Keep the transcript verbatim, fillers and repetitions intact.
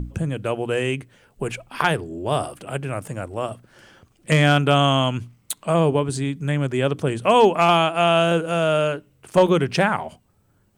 jalapeno deviled egg, which I loved. I did not think I'd love. And, um, oh, what was the name of the other place? Oh, uh, uh, uh, Fogo de Chao.